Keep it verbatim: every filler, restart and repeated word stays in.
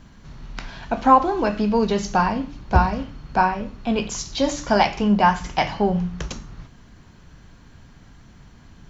a problem where people just buy buy buy and it's just collecting dust at home